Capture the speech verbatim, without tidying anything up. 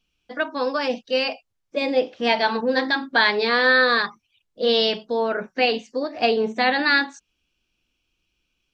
propongo es que, ten- que hagamos una campaña eh, por Facebook e Instagram Ads